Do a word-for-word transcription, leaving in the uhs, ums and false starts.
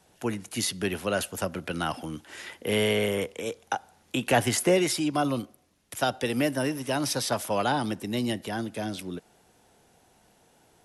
πολιτικής συμπεριφοράς που θα έπρεπε να έχουν. Ε, ε, η καθυστέρηση, ή μάλλον θα περιμένετε να δείτε και αν σας αφορά, με την έννοια και αν κανένας βουλευτής